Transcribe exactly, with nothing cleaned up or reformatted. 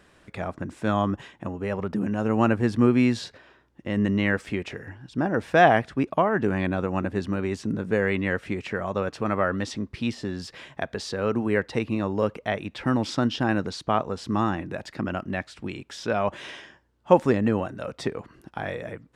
Kaufman film, and we'll be able to do another one of his movies in the near future. As a matter of fact, we are doing another one of his movies in the very near future, although it's one of our Missing Pieces episode. We are taking a look at Eternal Sunshine of the Spotless Mind. That's coming up next week. So hopefully a new one, though, too. I, I